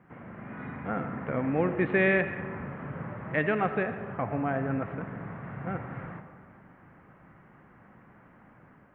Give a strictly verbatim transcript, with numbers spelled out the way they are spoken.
তো মোৰ পিছে এজন আছে শাহুমা এজন আছে